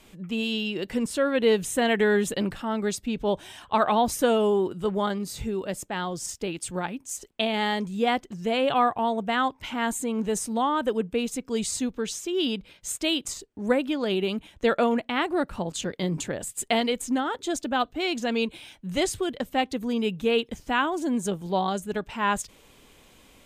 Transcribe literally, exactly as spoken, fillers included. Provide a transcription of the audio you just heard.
The conservative senators and congresspeople are also the ones who espouse states' rights, and yet they are all about passing this law that would basically supersede states regulating their own agriculture interests. And it's not just about pigs. I mean, this would effectively negate thousands of laws that are passed